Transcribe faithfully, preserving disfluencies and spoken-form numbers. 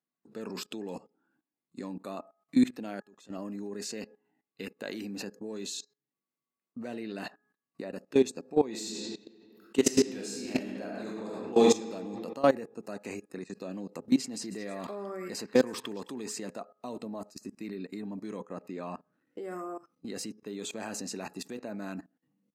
perustulo, jonka yhtenä ajatuksena on juuri se, että ihmiset vois välillä jäädä töistä pois, keskittyä siihen, että joku loisi jotain uutta taidetta tai kehittelisi jotain uutta bisnesideaa, Oi. ja se perustulo tulisi sieltä automaattisesti tilille ilman byrokratiaa. Joo. Ja sitten jos vähäsen se lähtisi vetämään,